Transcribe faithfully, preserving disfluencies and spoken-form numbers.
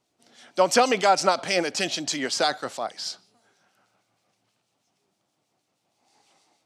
Don't tell me God's not paying attention to your sacrifice.